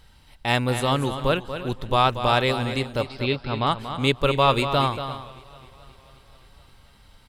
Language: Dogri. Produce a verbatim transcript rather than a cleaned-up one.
अमेज़ॉन उप्पर उत्पाद बारै उं'दी तफसील थमां में प्रभावत आं।